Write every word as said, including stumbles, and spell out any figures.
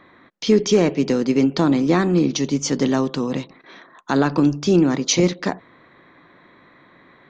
Più tiepido diventò negli anni il giudizio dell'autore, alla continua ricerca